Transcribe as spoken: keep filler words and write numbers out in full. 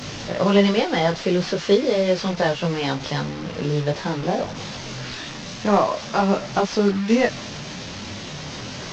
Håller ni med mig att filosofi är sånt där som egentligen livet handlar om? Ja, alltså det...